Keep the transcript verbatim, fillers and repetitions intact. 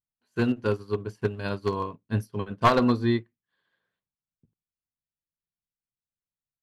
sind, also so ein bisschen mehr so instrumentale Musik.